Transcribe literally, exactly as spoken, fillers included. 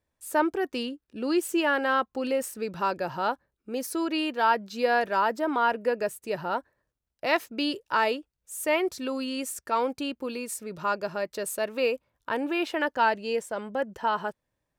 सम्प्रति Louisiana police विभागः, Missouri राज्य राजमार्गगस्त्यः एफ्.बी.ऐ., सेण्ट् लूयिस् काउण्टी पुलिस विभागः च सर्वे अन्वेषणकार्ये सम्बद्धाः।